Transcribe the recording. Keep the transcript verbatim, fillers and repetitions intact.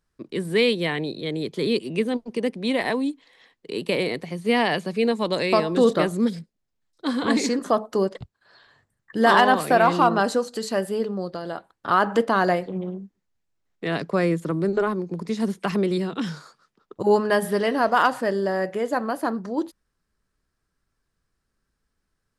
ازاي يعني يعني تلاقيه جزم كده كبيرة قوي، ك- تحسيها سفينة فضائية مش فطوطة، جزمة. ماشيين ايوه. فطوطة. لا انا اه بصراحة يعني. ما شفتش هذه الموضة، لا عدت عليا. مم. يا كويس، ربنا رحمك، ما كنتيش هتستحمليها. ومنزلينها بقى في الجزم مثلا بوت